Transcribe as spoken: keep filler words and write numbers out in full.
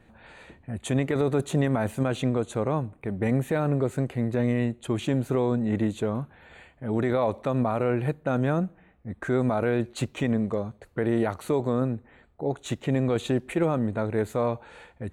주님께서도 친히 말씀하신 것처럼 맹세하는 것은 굉장히 조심스러운 일이죠. 우리가 어떤 말을 했다면 그 말을 지키는 것, 특별히 약속은 꼭 지키는 것이 필요합니다. 그래서